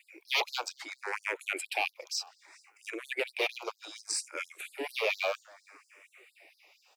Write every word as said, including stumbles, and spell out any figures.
all kinds of people, all kinds of topics. And when you get down to the weeds, uh,